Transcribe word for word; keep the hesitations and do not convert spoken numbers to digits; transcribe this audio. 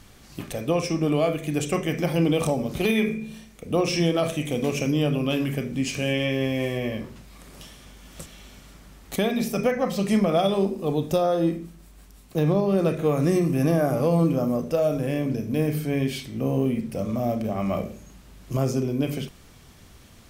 כי קדוש הוא לאלוהיו וקידשתו כי את לחם אליך ומקריב, קדוש יהיה לך כי קדוש אני אדוני מקדישכם. כן, נסתפק בפסוקים הללו, רבותיי. אמור אל הכהנים בני אהרון ואמרת להם לנפש לא יטמע בעמיו. מה זה לנפש?